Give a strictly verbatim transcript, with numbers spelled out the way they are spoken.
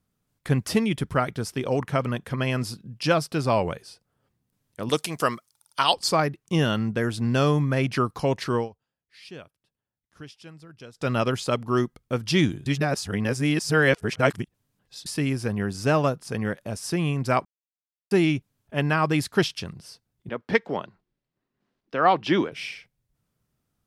Continue to practice the Old Covenant commands just as always. Now, looking from outside in, there's no major cultural shift. Christians are just another subgroup of Jews. And your Zealots and your Essenes out see, and now these Christians. You know, pick one. They're all Jewish.